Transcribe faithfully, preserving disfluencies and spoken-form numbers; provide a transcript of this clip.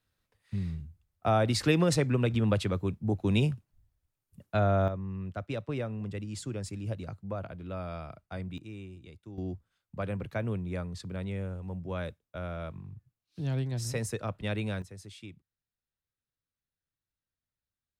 Hmm. Uh, disclaimer, saya belum lagi membaca buku, buku ni. Um, tapi apa yang menjadi isu dan saya lihat di akhbar adalah I M D A, iaitu badan berkanun yang sebenarnya membuat um, penyaringan, sensor, uh, penyaringan, censorship